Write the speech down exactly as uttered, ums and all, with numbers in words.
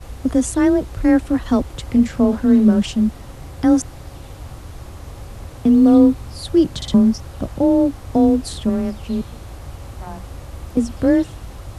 with a silent prayer for help to control her emotion. Elsa, in low, sweet tones, the old, old story of Judy is birth,